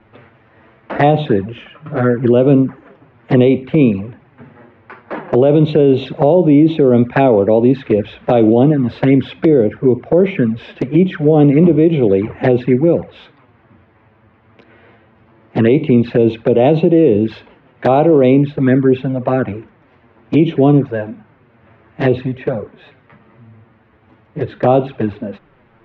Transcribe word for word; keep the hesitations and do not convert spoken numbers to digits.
passage are eleven and eighteen. eleven says, all these are empowered, all these gifts, by one and the same Spirit who apportions to each one individually as he wills. And eighteen says, but as it is, God arranged the members in the body, each one of them, as he chose. It's God's business.